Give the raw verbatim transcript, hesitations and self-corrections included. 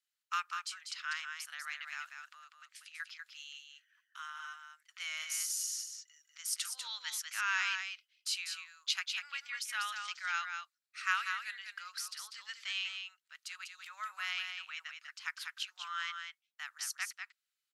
opportune times that I write about in the book with Fear Can Be um, this this tool, this guide to check in with yourself, figure out how you're going to go still do the thing, but do it your way, in a way that protects what you want, that respects